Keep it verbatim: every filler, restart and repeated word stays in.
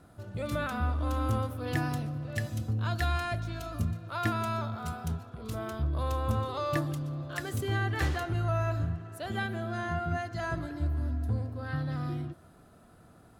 You're my own for life. I got you. Oh, oh. You're my own. I'm a see how they tell me what. Say tell me what.